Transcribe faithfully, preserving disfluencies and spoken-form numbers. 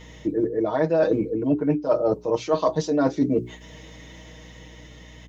ال- العاده اللي ممكن انت ترشحها بحيث انها تفيدني؟